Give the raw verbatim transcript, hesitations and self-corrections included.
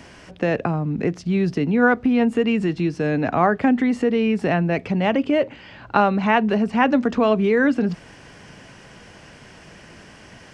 that um, it's used in European cities, it's used in our country cities, and that Connecticut um, had has had them for twelve years, and it's